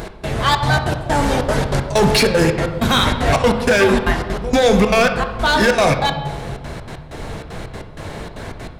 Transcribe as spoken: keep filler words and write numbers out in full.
Okay. Okay. Come on, blood. Yeah.